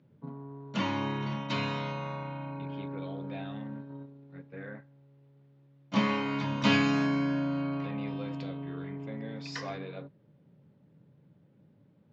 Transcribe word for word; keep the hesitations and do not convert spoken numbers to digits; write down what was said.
You keep it all down right there. Then you lift up your ring finger, slide it up